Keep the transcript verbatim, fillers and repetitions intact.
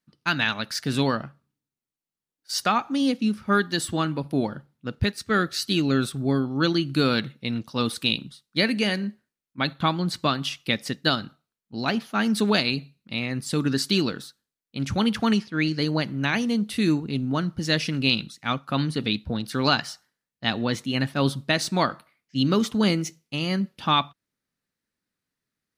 I'm Alex Kozora. Stop me if you've heard this one before. The Pittsburgh Steelers were really good in close games. Yet again, Mike Tomlin's bunch gets it done. Life finds a way, and so do the Steelers. In twenty twenty-three, they went nine and two in one-possession games, outcomes of eight points or less. That was the N F L's best mark, the most wins, and top